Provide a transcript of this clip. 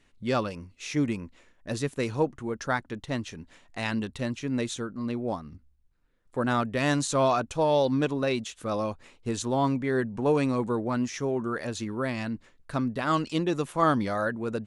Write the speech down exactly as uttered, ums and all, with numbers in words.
yelling, shooting, as if they hoped to attract attention, and attention they certainly won. For now Dan saw a tall, middle-aged fellow, his long beard blowing over one shoulder as he ran, come down into the farmyard with a